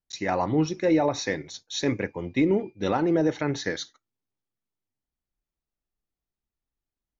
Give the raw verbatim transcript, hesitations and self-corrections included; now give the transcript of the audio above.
Si a la música hi ha l'ascens, sempre continu, de l'ànima de Francesc.